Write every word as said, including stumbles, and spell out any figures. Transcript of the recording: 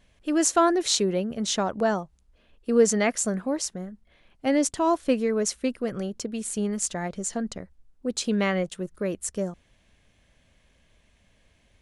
He was fond of shooting and shot well. He was an excellent horseman, and his tall figure was frequently to be seen astride his hunter, which he managed with great skill.